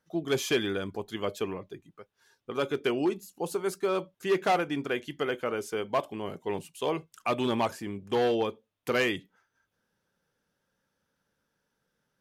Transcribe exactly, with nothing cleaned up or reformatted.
cu greșelile împotriva celorlalte echipe. Dar dacă te uiți, o să vezi că fiecare dintre echipele care se bat cu noi acolo în subsol adună maxim două, trei